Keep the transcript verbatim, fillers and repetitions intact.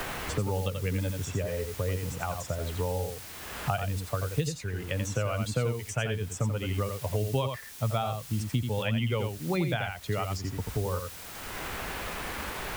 to the role that women at the C I A played in this outsized role uh, in this part of history. And so I'm so excited that somebody wrote a whole book about these people, and you go way back to obviously before